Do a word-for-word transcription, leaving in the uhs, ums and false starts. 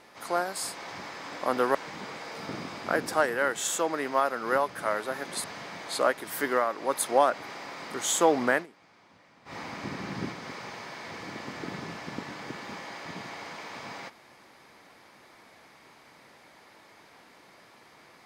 class on the right. I tell you, there are so many modern rail cars. I have to, so I can figure out what's what. There's so many.